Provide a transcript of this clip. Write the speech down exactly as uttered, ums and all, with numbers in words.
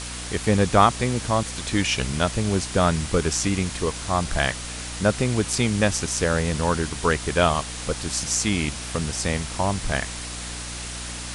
If in adopting the Constitution nothing was done but acceding to a compact, nothing would seem necessary in order to break it up, but to secede from the same compact.